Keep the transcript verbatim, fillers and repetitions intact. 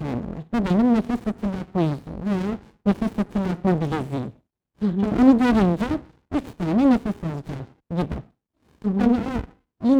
Bu benim nefes hatırlatma yüzüm veya nefes hatırlatma bileziğim. Şimdi onu görünce üç tane nefes alacağım gibi. Hani o yine